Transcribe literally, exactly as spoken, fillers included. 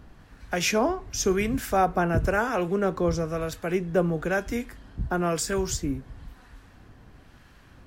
Això sovint fa penetrar alguna cosa de l'esperit democràtic en el seu si.